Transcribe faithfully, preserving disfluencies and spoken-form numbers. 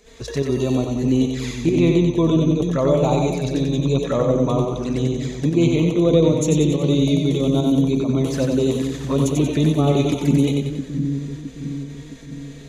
ಅಷ್ಟೇ ವಿಡಿಯೋ ಮಾಡಿದ್ದೀನಿ. ಈ ರೇಡಿಂಗ್ ಕೋಡು ನಿಮಗೆ ಪ್ರೊವೈಡ್ ಆಗಿದ ತಕ್ಷಣ ನಿಮಗೆ ಪ್ರೊವೈಡ್ ಮಾಡಿಕೊಡ್ತೀನಿ. ನಿಮಗೆ ಎಂಟೂವರೆ ಒಂದ್ಸಲಿ ನೋಡಿ ಈ ವಿಡಿಯೋನ ನಿಮಗೆ ಕಮೆಂಟ್ಸಲ್ಲಿ ಒಂದ್ಸಲಿ ಪಿನ್ ಮಾಡಿ ಇಟ್ಟಿರ್ತೀನಿ.